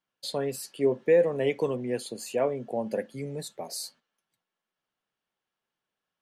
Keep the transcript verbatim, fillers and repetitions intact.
As organizações que operam na economia social encontram aqui um espaço.